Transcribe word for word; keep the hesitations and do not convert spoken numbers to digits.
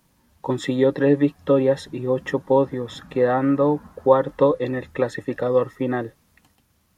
Consiguió tres victorias y ocho podios, quedando cuarto en el clasificador final.